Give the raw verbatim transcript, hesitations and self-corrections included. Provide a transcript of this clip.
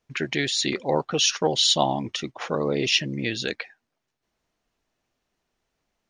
introduced the orchestral song to Croatian music.